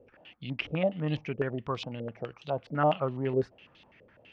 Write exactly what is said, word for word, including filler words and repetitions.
You can't minister to every person in the church. That's not a realistic.